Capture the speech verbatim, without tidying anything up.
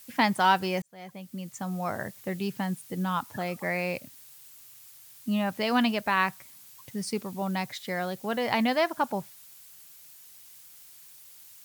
Defense, obviously, I think needs some work. Their defense did not play great. You know, if they want to get back to the Super Bowl next year, like what? Is, I know they have a couple